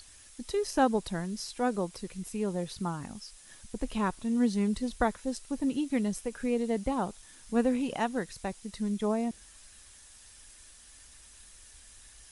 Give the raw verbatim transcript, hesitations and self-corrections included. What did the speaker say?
The two subalterns struggled to conceal their smiles, but the captain resumed his breakfast with an eagerness that created a doubt whether he ever expected to enjoy it.